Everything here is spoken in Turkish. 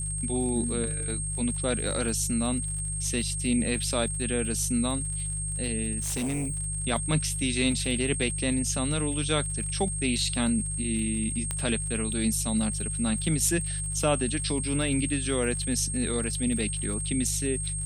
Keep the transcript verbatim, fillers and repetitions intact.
Bu e, konuklar arasından, seçtiğin ev sahipleri arasından e, senin yapmak isteyeceğin şeyleri bekleyen insanlar olacaktır. Çok değişken e, talepler oluyor insanlar tarafından. Kimisi sadece çocuğuna İngilizce öğretmesi, öğretmeni bekliyor. Kimisi